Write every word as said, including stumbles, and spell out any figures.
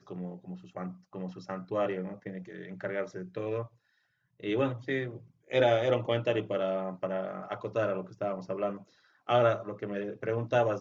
como, como, su, como su santuario, ¿no? Tiene que encargarse de todo. Y bueno, sí, era, era un comentario para, para acotar a lo que estábamos hablando. Ahora, lo que me preguntabas